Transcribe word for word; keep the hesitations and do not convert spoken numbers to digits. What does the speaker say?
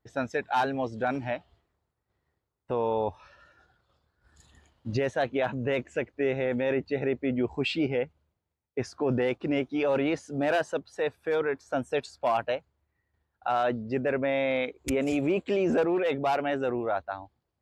Sunset almost done है। तो जैसा कि आप देख सकते हैं मेरे चेहरे पे जो खुशी है इसको देखने की, और ये मेरा सबसे फेवरेट सनसेट स्पॉट है जिधर मैं यानी वीकली ज़रूर एक बार मैं ज़रूर आता हूँ।